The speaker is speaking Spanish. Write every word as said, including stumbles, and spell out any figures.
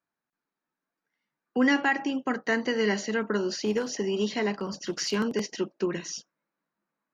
Una parte importante del acero producido se dirige a la construcción de estructuras.